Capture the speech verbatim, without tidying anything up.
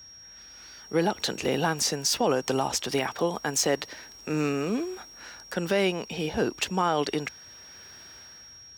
Reluctantly, Lansin swallowed the last of the apple and said, "Mmm," conveying, he hoped, mild interest.